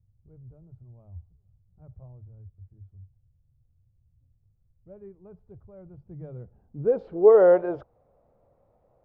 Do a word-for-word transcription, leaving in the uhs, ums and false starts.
We haven't done this in a while. I apologize profusely. Ready? Let's declare this together. This word is